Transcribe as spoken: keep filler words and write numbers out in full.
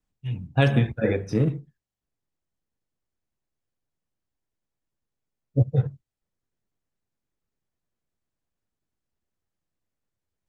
할 수 있어야겠지.